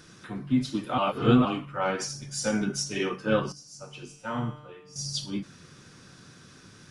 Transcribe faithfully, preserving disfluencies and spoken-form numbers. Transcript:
competes with other value-priced extended stay hotels such as TownePlace Suites.